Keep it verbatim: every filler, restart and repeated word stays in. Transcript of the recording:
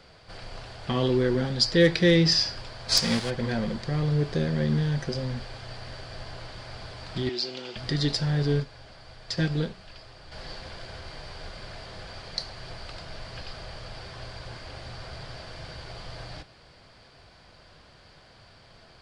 all the way around the staircase. Seems like I'm having a problem with that right now because I'm using a digitizer tablet.